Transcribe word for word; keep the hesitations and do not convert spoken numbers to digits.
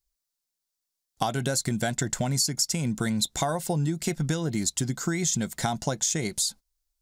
Autodesk Inventor twenty sixteen brings powerful new capabilities to the creation of complex shapes.